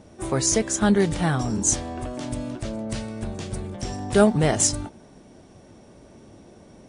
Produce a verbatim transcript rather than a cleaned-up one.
for six hundred pounds. Don't miss.